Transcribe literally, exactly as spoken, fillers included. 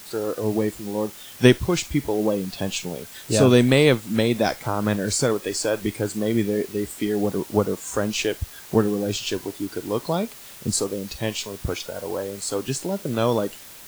or, or away from the Lord, they push people away intentionally. Yeah. So they may have made that comment or said what they said because maybe they they fear what a, what a friendship, what a relationship with you could look like, and so they intentionally push that away. And so just let them know, like,